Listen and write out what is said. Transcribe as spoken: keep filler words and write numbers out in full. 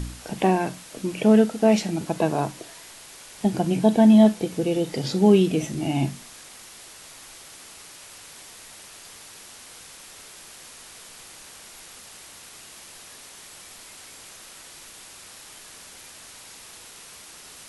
方、協力会社の方が、なんか味方になってくれるってすごいいいですね。